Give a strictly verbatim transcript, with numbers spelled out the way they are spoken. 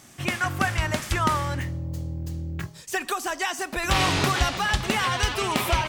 Que no fue mi elección. Ser cosa ya se pegó con la patria de tu familia.